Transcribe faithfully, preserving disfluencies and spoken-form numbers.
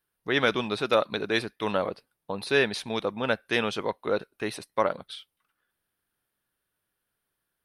Võime tunda seda, mida teised tunnevad, on see, mis muudab mõned teenusepakkujad teistest paremaks.